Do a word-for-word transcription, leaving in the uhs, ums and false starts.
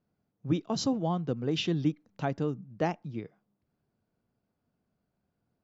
we also won the Malaysia League title that year